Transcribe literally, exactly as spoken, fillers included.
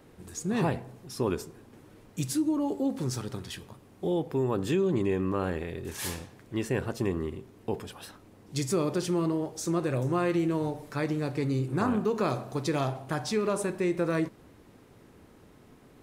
ですね。はい、そうです。いつ頃オープンされたんでしょうか？オープンはじゅうにねんまえですね。にせんはちねんにオープンしました。実は私もあの須磨寺お参りの帰りがけに何度かこちら立ち寄らせていただいて、